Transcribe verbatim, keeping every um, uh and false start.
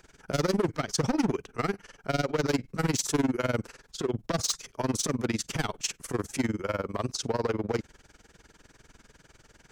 Uh, they moved back to Hollywood, right, uh, where they managed to um, sort of busk on somebody's couch for a few uh, months while they were waiting.